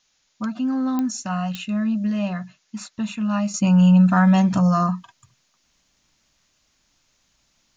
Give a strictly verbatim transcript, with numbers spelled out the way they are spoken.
Working alongside Cherie Blair, he specializing in environmental law.